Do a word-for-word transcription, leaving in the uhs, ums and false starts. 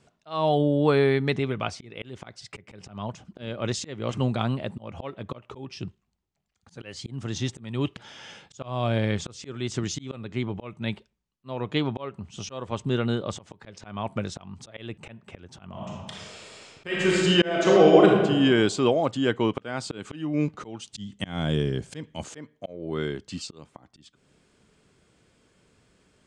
Og øh, med det vil jeg bare sige, at alle faktisk kan kalde timeout. Øh, og det ser vi også nogle gange, at når et hold er godt coachet, så lad os sige inden for det sidste minut, så, øh, så siger du lige til receiveren, der griber bolden, ikke? Når du griber bolden, så sørger du for at smide dig ned, og så få kaldt timeout med det samme. Så alle kan kalde timeout. Patriots, de er to og otte. De sidder over, de er gået på deres frie uge. Colts, de er fem og fem, og de sidder faktisk